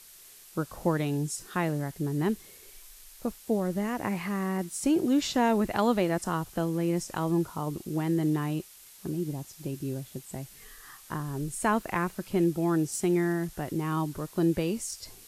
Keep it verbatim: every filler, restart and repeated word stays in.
recordings. Highly recommend them. Before that, I had Saint Lucia with Elevate. That's off the latest album called When the Night, or maybe that's a debut, I should say. Um, South African-born singer, but now Brooklyn-based.